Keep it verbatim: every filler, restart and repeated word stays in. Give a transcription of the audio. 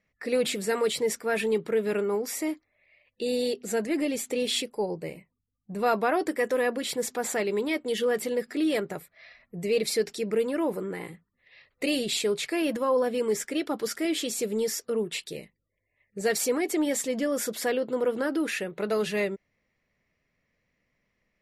Ключ в замочной скважине провернулся, и задвигались три щеколды. Два оборота, которые обычно спасали меня от нежелательных клиентов. Дверь все-таки бронированная. Три щелчка и едва уловимый скрип, опускающийся вниз ручки. За всем этим я следила с абсолютным равнодушием, продолжая